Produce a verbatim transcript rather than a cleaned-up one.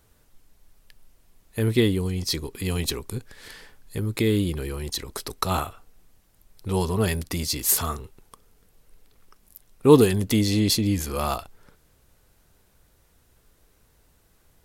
エムケーイーよんいちご、よんいちろく、エムケーイー のよんいちろくとか、ロードの エヌティージーさん。ロード エヌティージー シリーズは、